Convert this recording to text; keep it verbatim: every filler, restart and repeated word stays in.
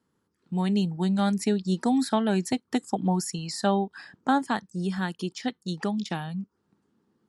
每年會按照義工所累積的服務時數頒發以下傑出義工獎